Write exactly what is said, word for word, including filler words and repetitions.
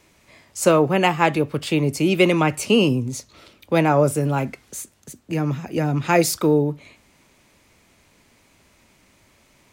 So when I had the opportunity, even in my teens, when I was in like um, um, high school,